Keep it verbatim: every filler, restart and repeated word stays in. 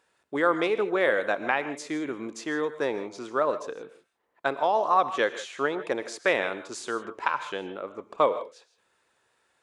We are made aware that magnitude of material things is relative, and all objects shrink and expand to serve the passion of the poet.